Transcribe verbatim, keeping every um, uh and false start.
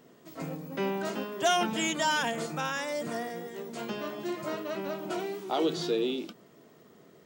Don't deny my name. I would say